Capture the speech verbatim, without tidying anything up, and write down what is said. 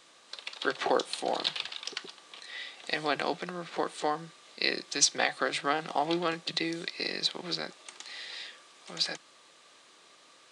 report form. And when open a report form, it, this macro is run. All we wanted to do is, what was that? What was that?